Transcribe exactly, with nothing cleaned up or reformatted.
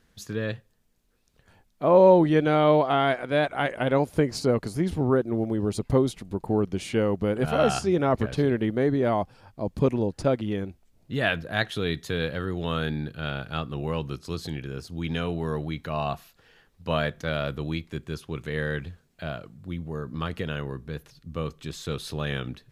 today? Oh, you know, I that I, I don't think so, because these were written when we were supposed to record the show. But if uh, I see an opportunity, gotcha. maybe I'll I'll put a little tuggy in. Yeah, actually, to everyone uh, out in the world that's listening to this, we know we're a week off, but uh, the week that this would have aired, uh, we were Mike and I were both both just so slammed